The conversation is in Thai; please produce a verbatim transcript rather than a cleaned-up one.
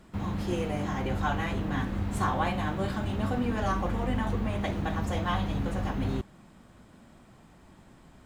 โอเคเลยค่ะเดี๋ยวคราวหน้าอิงมาสาวว่ายน้ำด้วยครั้งนี้ไม่ค่อยมีเวลาขอโทษด้วยนะคุณเมย์แต่อิงประทับใจมากยังไงอิงก็จะกลับมาอีก